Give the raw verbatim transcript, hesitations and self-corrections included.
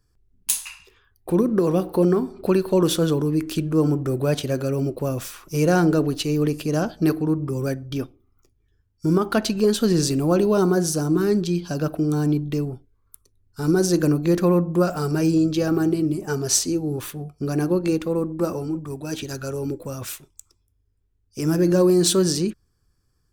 Ku ludda olwa kkono kuliko olusozi olubikkiddwa omuddo ogwa kiragala omukwafu era nga bwe kyeyolekera ne ku ludda olwa ddyo. Mu makkati g'ensozi zino waliwo amazzi amangi agakuŋŋaaniddewo. Amazzi gano geetooloddwa amayinja amanene amasiiwuufu nga nago geetooloddwa omuddo ogwa kiragala omukwafu. Emabega w'ensozi